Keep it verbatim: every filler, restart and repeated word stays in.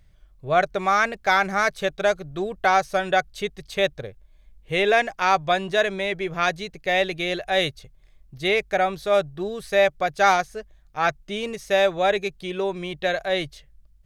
वर्तमान कान्हा क्षेत्रक दूटा संरक्षित क्षेत्र, हेलन आ बञ्जरमे विभाजित कयल गेल अछि जे क्रमशः दू सए पचास आ तीन सए वर्ग किलोमीटर अछि।